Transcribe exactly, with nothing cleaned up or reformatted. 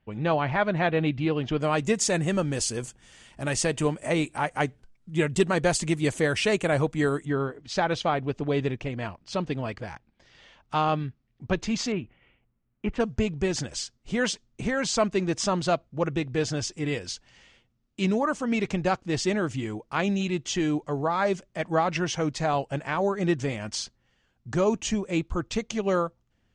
No, I haven't had any dealings with him. I did send him a missive, and I said to him, hey, I, I you know, did my best to give you a fair shake, and I hope you're you're satisfied with the way that it came out. Something like that. Um, but T C, it's a big business. Here's here's something that sums up what a big business it is. In order for me to conduct this interview, I needed to arrive at Rogers Hotel an hour in advance, go to a particular